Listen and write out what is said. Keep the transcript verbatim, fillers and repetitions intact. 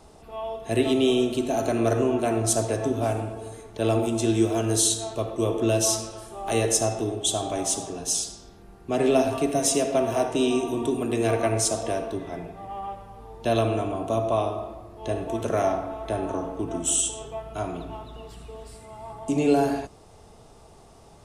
Hari ini kita akan merenungkan sabda Tuhan dalam Injil Yohanes bab dua belas ayat satu sampai sebelas. Marilah kita siapkan hati untuk mendengarkan sabda Tuhan. Dalam nama Bapa dan Putra dan Roh Kudus. Amin. Inilah